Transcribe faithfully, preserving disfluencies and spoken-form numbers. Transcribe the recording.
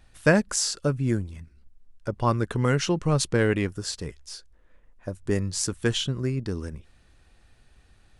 Effects of union upon the commercial prosperity of the states have been sufficiently delineated.